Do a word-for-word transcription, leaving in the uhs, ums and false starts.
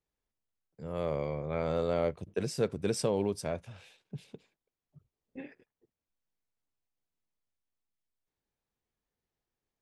اه، انا أنا كنت لسه كنت لسه مولود ساعتها.